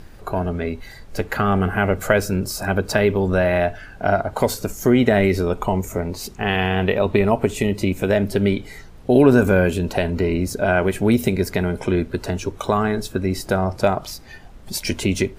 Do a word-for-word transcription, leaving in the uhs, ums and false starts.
economy to come and have a presence, have a table there uh, across the three days of the conference, and it'll be an opportunity for them to meet all of the Verge attendees, uh, which we think is going to include potential clients for these startups, strategic